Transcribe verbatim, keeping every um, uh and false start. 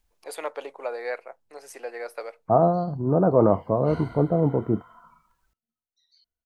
Es una película de guerra. No sé si la llegaste a ver. Ah, no la conozco. A ver, contame un poquito.